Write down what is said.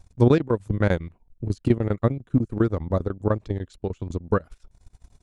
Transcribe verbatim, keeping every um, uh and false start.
The labor of the men was given an uncouth rhythm by their grunting explosions of breath.